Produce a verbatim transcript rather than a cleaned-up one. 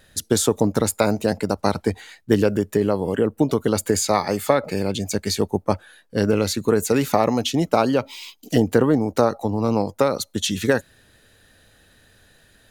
spesso contrastanti anche da parte degli addetti ai lavori, al punto che la stessa AIFA, che è l'agenzia che si occupa eh, della sicurezza dei farmaci in Italia, è intervenuta con una nota specifica.